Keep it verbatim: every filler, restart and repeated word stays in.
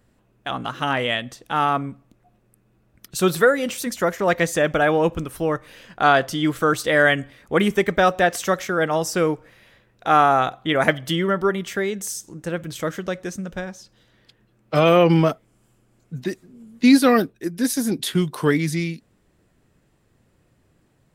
on the high end. Um, so it's very interesting structure, like I said, but I will open the floor uh, to you first, Aaron. What do you think about that structure? And also, uh, you know, have do you remember any trades that have been structured like this in the past? Um, th- these aren't. This isn't too crazy.